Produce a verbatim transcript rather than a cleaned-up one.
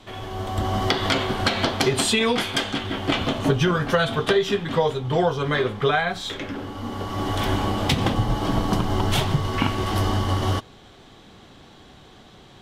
It's sealed for during transportation because the doors are made of glass.